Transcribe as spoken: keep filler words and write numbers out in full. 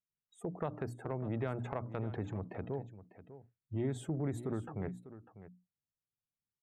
소크라테스처럼 위대한 철학자는 되지 못해도 예수 그리스도를 통해